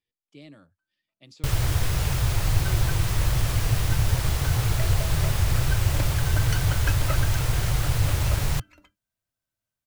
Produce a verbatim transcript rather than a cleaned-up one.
dinner. And so